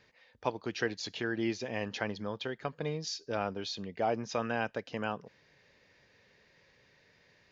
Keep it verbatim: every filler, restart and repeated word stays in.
publicly traded securities and Chinese military companies. Uh, there's some new guidance on that that came out